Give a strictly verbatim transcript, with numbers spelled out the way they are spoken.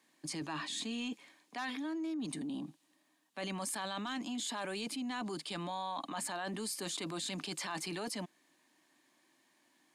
وحشی دقیقاً نمیدونیم، ولی مسلماً این شرایطی نبود که ما مثلا دوست داشته باشیم که تعطیلات